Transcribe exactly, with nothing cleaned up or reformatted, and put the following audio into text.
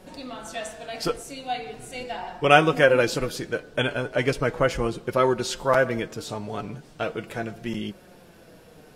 Cookie Monster, but I so, can see why you would say that. When I look at it, I sort of see that, and I guess my question was, if I were describing it to someone, that would kind of be